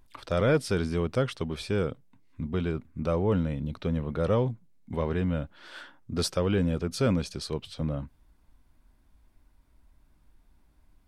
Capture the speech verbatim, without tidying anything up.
Вторая цель — сделать так, чтобы все были довольны, никто не выгорал во время доставления этой ценности, собственно.